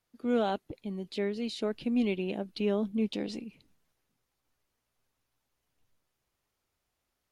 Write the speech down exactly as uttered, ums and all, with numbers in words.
He grew up in the Jersey Shore community of Deal, New Jersey.